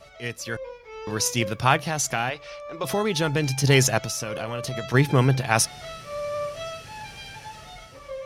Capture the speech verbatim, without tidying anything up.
It's your we're Steve, the podcast guy. And before we jump into today's episode, I want to take a brief moment to ask